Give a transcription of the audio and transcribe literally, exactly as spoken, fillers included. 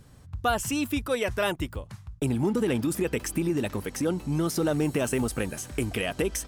Pacífico y Atlántico. En el mundo de la industria textil y de la confección, no solamente hacemos prendas. En Createx